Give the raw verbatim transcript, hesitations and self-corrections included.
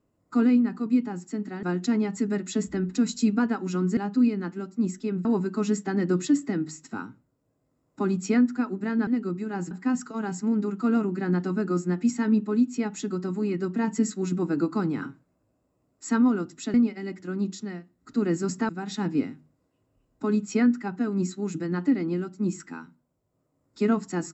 Kolejna kobieta z Centra Zwalczania Cyberprzestępczości bada urządzenie, latuje nad lotniskiem było wykorzystane do przestępstwa. Policjantka ubrana w biura z kask oraz mundur koloru granatowego z napisami Policja przygotowuje do pracy służbowego konia. Samolot przelenie elektroniczne, które zostało w Warszawie. Policjantka pełni służbę na terenie lotniska. Kierowca z